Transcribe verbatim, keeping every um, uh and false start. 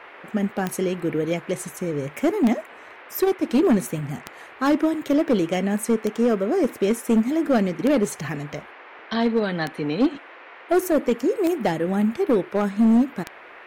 මන් පාසලේ ගුරුවරයෙක් ලෙස සේවය කරන ස්වේතකී මුණසිංහ. ආයිබෝන් කියලා පිළිගන්නවා ස්වේතකී ඔබව එස් බී එස් සිංහල ගුවන්විදුලි වැඩසටහනට. ආයිබෝන් අතිනේ. ඔව් ස්වේතකී මේ දරුවන්ට රූපවාහිනියේ